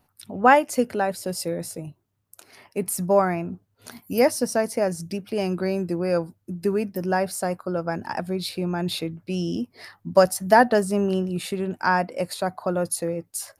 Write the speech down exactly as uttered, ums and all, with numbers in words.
Why take life so seriously? It's boring. Yes, society has deeply ingrained the way of the way the life cycle of an average human should be, but that doesn't mean you shouldn't add extra color to it.